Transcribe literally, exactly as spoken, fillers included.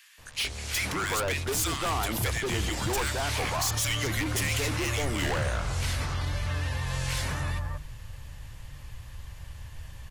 Keeper has been designed to fit into your tackle box so you can take it anywhere.